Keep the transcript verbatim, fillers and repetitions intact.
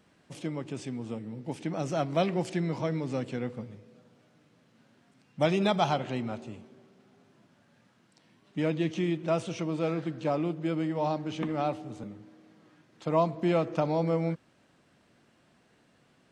گفتیم با کسی مذاکره گفتیم از اول گفتیم میخوایم مذاکره کنیم، ولی نه به هر قیمتی. بیاد یکی دستشو بذاره تو گلوت بیا بگی با هم بشینیم حرف بزنیم. ترامپ بیاد تماممون